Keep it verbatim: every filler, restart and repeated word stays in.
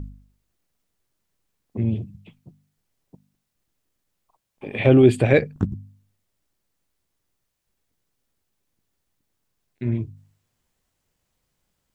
مم. حلو يستحق. مم.